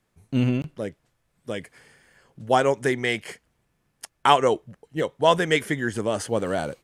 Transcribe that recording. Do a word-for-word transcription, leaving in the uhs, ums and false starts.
Mm-hmm. Like, like, why don't they make, I don't know, you know, why don't they make figures of us while they're at it?